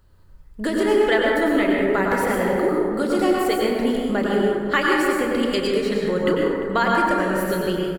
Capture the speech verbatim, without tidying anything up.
గుజరాత్ ప్రభుత్వం నడిపే పాఠశాలలకు గుజరాత్ సెకండరీ మరియు హైయర్ సెకండరీ ఎడ్యుకేషన్ బోర్డు బాధ్యత వహిస్తుంది.